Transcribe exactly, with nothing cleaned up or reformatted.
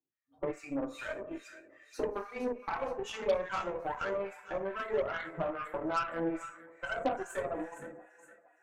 placing those strategies. So for me, I was pushing my income with my earnings, and we're ready to earn income from not earnings. That's not to say I'm missing.